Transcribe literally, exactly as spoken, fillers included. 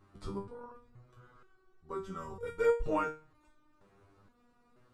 to LeBron. But, you know, at that point,